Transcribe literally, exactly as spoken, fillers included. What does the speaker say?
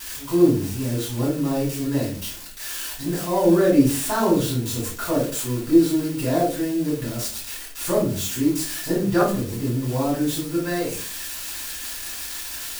gloomy as one might imagine, and already thousands of carts were busily gathering the dust from the streets and dumping it in the waters of the bay.